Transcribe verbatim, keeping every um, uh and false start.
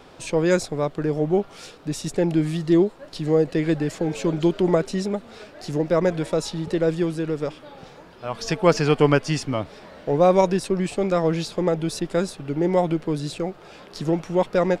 Surveillance, on va appeler robots, des systèmes de vidéo qui vont intégrer des fonctions d'automatisme qui vont permettre de faciliter la vie aux éleveurs. Alors c'est quoi ces automatismes? On va avoir des solutions d'enregistrement de séquences, de mémoire de position qui vont pouvoir permettre